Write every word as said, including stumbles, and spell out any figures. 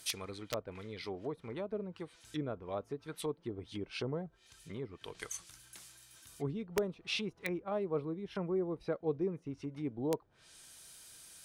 кращими результатами, ніж у восьмиядерників, і на двадцять відсотків гіршими, ніж у топів. У Geekbench шість ей ай важливішим виявився один сі сі ді блок